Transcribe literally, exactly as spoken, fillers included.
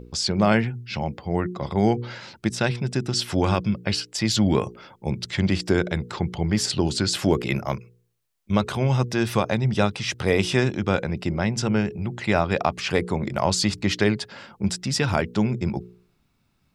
National Jean-Paul Garot bezeichnete das Vorhaben als Zäsur und kündigte ein kompromissloses Vorgehen an. Macron hatte vor einem Jahr Gespräche über eine gemeinsame nukleare Abschreckung in Aussicht gestellt und diese Haltung im